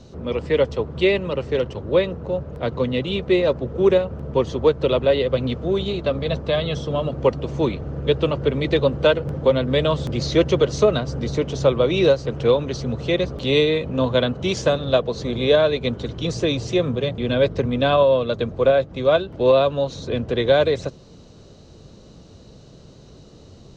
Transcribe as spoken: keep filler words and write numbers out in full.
Me refiero a Chauquén, me refiero a Chohuenco, a Coñaripe, a Pucura, por supuesto la playa de Panguipulli y también este año sumamos Puerto Fuy. Esto nos permite contar con al menos dieciocho personas, dieciocho salvavidas entre hombres y mujeres que nos garantizan la posibilidad de que entre el quince de diciembre y una vez terminado la temporada estival podamos entregar esas